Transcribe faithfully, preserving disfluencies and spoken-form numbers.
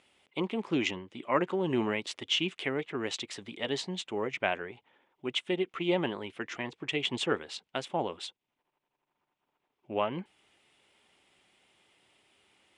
In conclusion, the article enumerates the chief characteristics of the Edison storage battery, which fit it preeminently for transportation service, as follows. one.